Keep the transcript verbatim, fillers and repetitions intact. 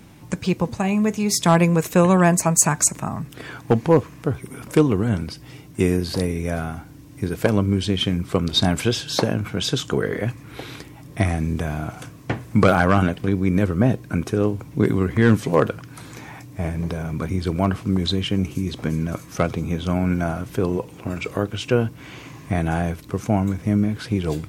the people playing with you, starting with Phil Lorenz on saxophone? Well, Phil Lorenz is a uh, is a fellow musician from the San Francisco, San Francisco area, and uh, but ironically, we never met until we were here in Florida. And uh, but he's a wonderful musician. He's been uh, fronting his own uh, Phil Lorenz Orchestra, and I've performed with him. He's a